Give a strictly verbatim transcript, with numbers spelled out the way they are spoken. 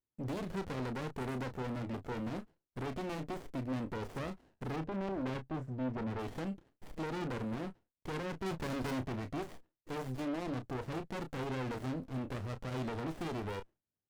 ದೀರ್ಘಕಾಲದ ತೆರೆದ ಫೋನಾ glaucoma, retinitis pigmentosa, retinal lattice degeneration, ಸ್ಕ್ಲೆರೋಡರ್ಮಾ, ಕೆರಾಟೋಕಾಂಜಂಕ್ಟಿವಿಟಿಸ್, eczema ಮತ್ತು ಹೈಪರ್ ಥೈರಾಯ್ಡಿಸಮ್ ಅಂತಹ ಕಾಯಿಲೆಗಳು ಸೇರಿವೆ.